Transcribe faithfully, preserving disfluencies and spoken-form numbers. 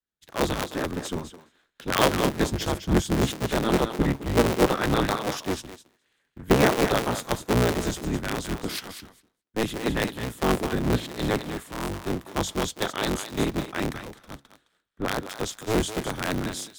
Außenhausdefinition. Glaube und Wissenschaft müssen nicht miteinander kollidieren oder einander ausschließen. Wer oder was auch immer dieses Universum geschaffen, welche Energieform oder Nicht-Energieform im Kosmos der einst Leben eingehaucht hat, bleibt das größte Geheimnis